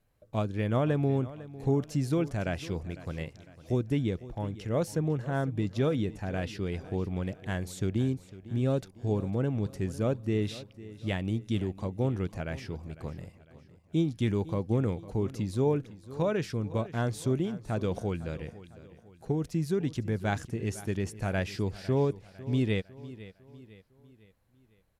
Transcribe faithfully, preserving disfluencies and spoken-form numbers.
آدرنالمون کورتیزول ترشح میکنه. غده پانکراسمون هم به جای ترشح هورمون انسولین میاد هورمون متضادش یعنی گلوکاگون رو ترشح میکنه. این گلوکاگون و کورتیزول کارشون با انسولین تداخل داره. کورتیزولی که به وقت استرس ترشح شد میره